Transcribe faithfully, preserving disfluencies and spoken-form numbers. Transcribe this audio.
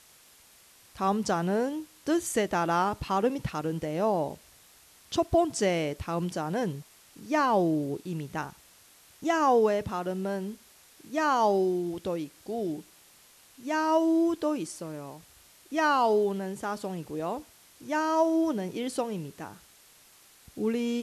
다음 자는 뜻에 따라 발음이 다른데요. 첫 번째 다음 자는 야오입니다. 야오의 발음은 야오도 있고 야오도 있어요. 야오는 사성이고요. 야오는 일성입니다. 우리